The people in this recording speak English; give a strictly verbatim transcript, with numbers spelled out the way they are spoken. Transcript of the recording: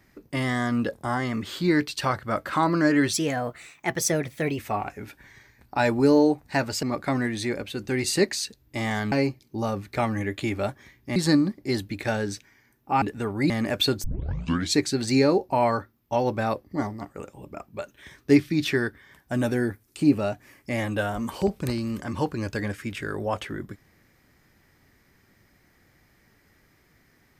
and I am here to talk about Kamen Rider Zeo, episode thirty-five. I will have a segment about Kamen Rider Zeo, episode thirty-six, and I love Kamen Rider Kiva. And the reason is because uh, the reason episodes thirty-six of Zeo are all about, well, not really all about, but they feature another Kiva, and um, hoping, I'm hoping that they're going to feature Wataru.